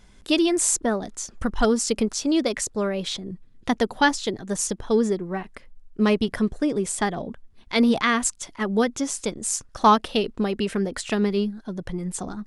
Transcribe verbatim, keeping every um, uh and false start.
Gideon Spilett proposed to continue the exploration, that the question of the supposed wreck might be completely settled, and he asked at what distance Claw Cape might be from the extremity of the peninsula.